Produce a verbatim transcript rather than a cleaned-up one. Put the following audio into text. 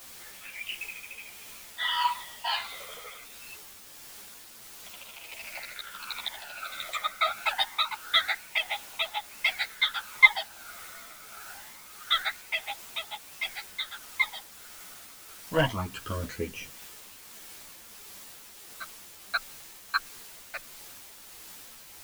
Red-legged partridge.